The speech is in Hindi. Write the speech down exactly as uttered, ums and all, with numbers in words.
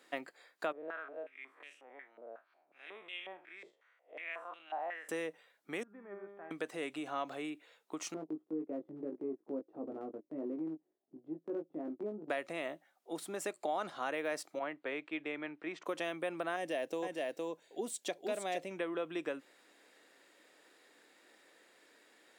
बैंक का से मेरे भी मैं उस टाइम पे थे कि हाँ भाई कुछ ना कुछ तो एक एक्शन करके इसको अच्छा बना सकते हैं, लेकिन जिस तरह चैंपियन बैठे हैं उसमें से कौन हारेगा इस पॉइंट पे कि डेमियन प्रीस्ट को चैंपियन बनाया जाए तो जाए तो उस चक्कर में आई थिंक डब्ल्यूडब्ल्यूई गलत